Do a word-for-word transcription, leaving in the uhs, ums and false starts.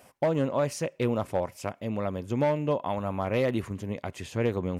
Onion O S è una forza, emula mezzo mondo, ha una marea di funzioni accessorie come un